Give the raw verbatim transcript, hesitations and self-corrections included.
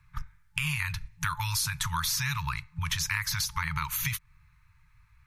And they're all sent to our satellite, which is accessed by about fifty